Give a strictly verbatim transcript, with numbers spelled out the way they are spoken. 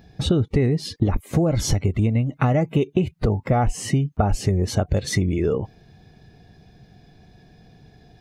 de ustedes, la fuerza que tienen hará que esto casi pase desapercibido.